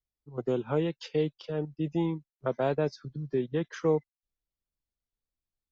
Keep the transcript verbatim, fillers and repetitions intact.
مدل‌های کیک هم دیدیم و بعد از حدود یک ربع